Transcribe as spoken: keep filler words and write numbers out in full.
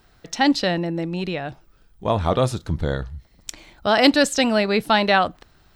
attention in the media. Well, how does it compare? Well, interestingly, we find out